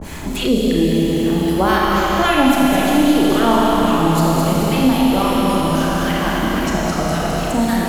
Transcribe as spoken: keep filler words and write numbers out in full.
ที่อื่นๆว่าถ้าเราสนใจที่อยู่เราสนใจได้ไหมรอบนึงค่ะเขาจะเท่านั้น